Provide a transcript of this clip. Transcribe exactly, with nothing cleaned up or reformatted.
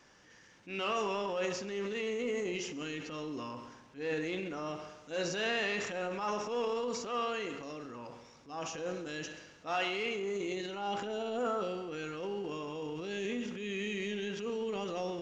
No es nämlich mit Allah verinna lezecher malchus oi korro lashemesh vayizrache vero